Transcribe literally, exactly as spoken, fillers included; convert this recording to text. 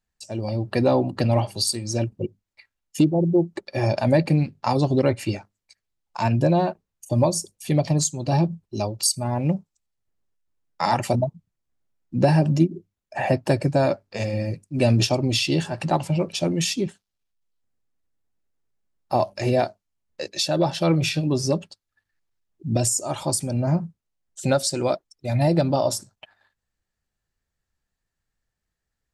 حلوة وكده، وممكن اروح في الصيف زي الفل. في برضو آه، اماكن عاوز اخد رايك فيها. عندنا في مصر في مكان اسمه دهب، لو تسمع عنه. عارفه ده؟ دهب دي حته كده آه، جنب شرم الشيخ، اكيد عارفه شر- شرم الشيخ. اه، هي شبه شرم الشيخ بالظبط، بس ارخص منها في نفس الوقت، يعني هي جنبها اصلا.